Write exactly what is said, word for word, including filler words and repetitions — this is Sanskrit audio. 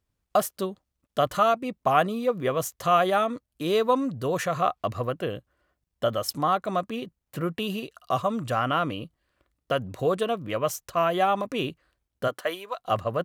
अस्तु तथापि पानीयव्यवस्थायाम् एवं दोषः अभवत् तदस्माकमपि त्रुटिः अहं जानामि तद् भोजनव्यवस्थायामपि तथैव अभवत्